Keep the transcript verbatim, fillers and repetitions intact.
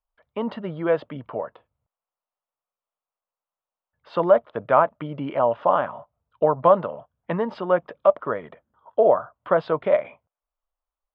into the U S B port. Select the .bdl file or bundle and then select Upgrade or press OK.